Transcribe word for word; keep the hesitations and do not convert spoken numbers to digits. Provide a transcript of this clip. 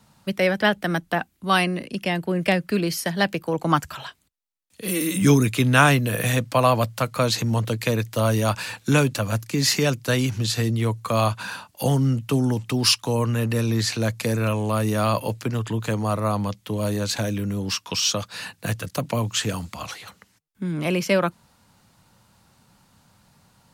mitä eivät välttämättä vain ikään kuin käy kylissä läpikulkumatkalla. Juurikin näin. He palaavat takaisin monta kertaa ja löytävätkin sieltä ihmisen, joka on tullut uskoon edellisellä kerralla ja oppinut lukemaan Raamattua ja säilynyt uskossa. Näitä tapauksia on paljon. Hmm, eli seura